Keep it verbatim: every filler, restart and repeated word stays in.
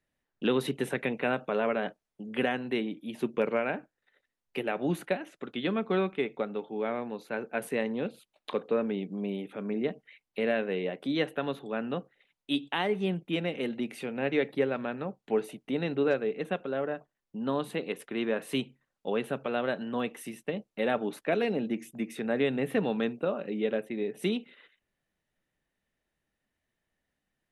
Luego sí te sacan cada palabra grande y, y súper rara que la buscas, porque yo me acuerdo que cuando jugábamos ha- hace años con toda mi, mi familia, era de aquí ya estamos jugando y alguien tiene el diccionario aquí a la mano por si tienen duda de esa palabra no se escribe así o esa palabra no existe, era buscarla en el dic- diccionario en ese momento y era así de sí.